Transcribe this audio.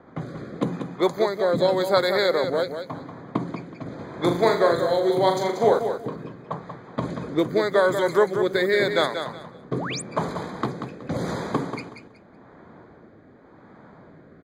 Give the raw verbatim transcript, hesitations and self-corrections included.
Good point guards always had their head up, right? Good point guards are always watching the court. Good point guards don't dribble with their head down.